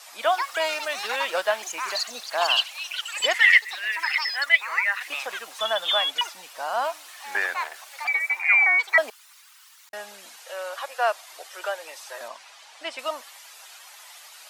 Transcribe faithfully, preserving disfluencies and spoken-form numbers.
이런 프레임을 늘 여당이 제기를 하니까 그래서 그다음에 여야 합의 처리를 우선하는 거 아니겠습니까? 네네. 어, 합의가 뭐 불가능했어요. 근데 지금